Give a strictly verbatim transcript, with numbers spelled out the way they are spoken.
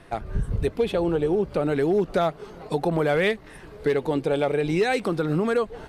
Después ya a uno le gusta o no le gusta, o cómo la ve, pero contra la realidad y contra los números